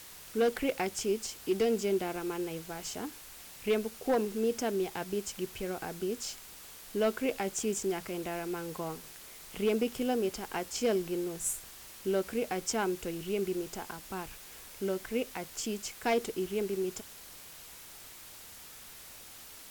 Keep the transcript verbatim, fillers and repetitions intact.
Lokri achich idonje ndara ma Naivasha, riemb kuom mita mia abich gi piero abich, lokri achich nyaka ndara ma Ngong, riembi kilomita achiel gi nus, lokri acham to iriembi mita apar, lokri achich kaito iriembi mita